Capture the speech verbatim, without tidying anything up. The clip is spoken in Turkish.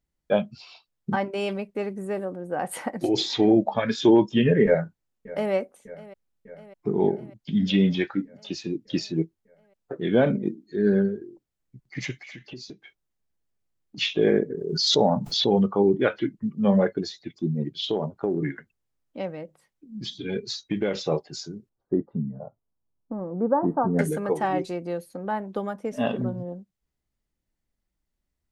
Yani Anne yemekleri güzel olur zaten. o soğuk, hani soğuk yenir ya. Ya, Evet. ya o ince ince kıy- kesilip kesilip. E ben e, küçük küçük kesip işte e, soğan, soğanı kavur, ya Türk- normal klasik Türk yemeği gibi soğanı kavuruyorum. Evet. Üstüne biber salçası, zeytinyağı, Hmm, biber salçası zeytinyağıyla mı kavuruyorum. tercih ediyorsun? Ben domates Yani kullanıyorum.